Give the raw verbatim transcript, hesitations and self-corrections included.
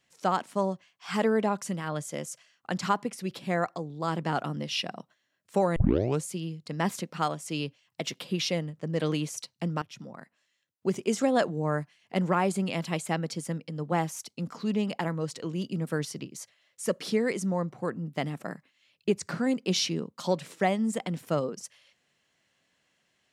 thoughtful, heterodox analysis on topics we care a lot about on this show: foreign policy, domestic policy, education, the Middle East, and much more. With Israel at war and rising anti-Semitism in the West, including at our most elite universities, Sapir is more important than ever. Its current issue, called Friends and Foes,